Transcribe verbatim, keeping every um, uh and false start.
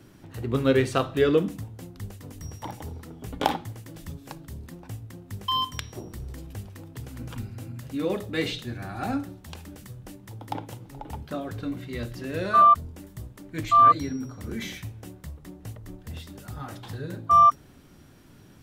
Hadi bunları hesaplayalım. Yoğurt beş lira. Tortun fiyatı üç lira yirmi kuruş. beş lira artı